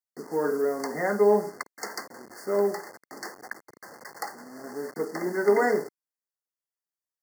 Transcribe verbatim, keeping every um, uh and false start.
the cord around the handle, like so, and then put the unit away.